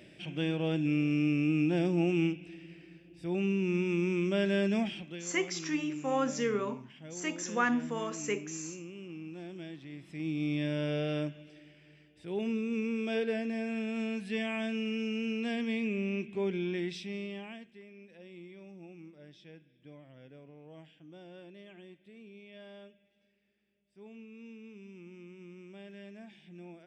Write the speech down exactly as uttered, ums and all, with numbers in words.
six three four zero six one four six. ثم لننزعن من كل شيعة أيهم أشد على الرحمن عتيا ثم لنحن